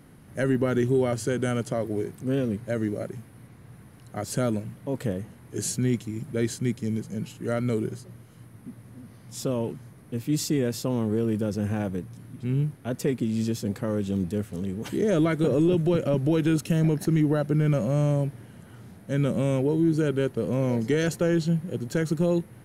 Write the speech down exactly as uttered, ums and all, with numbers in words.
Everybody who I sat down and talked with. Really? Everybody. I tell them. Okay. It's sneaky. They sneaky in this industry. I know this. So if you see that someone really doesn't have it, mm-hmm. I take it you just encourage them differently. Yeah, like a, a little boy. A boy just came up to me rapping in the um, in the um, what we was at at the um gas station at the Texaco.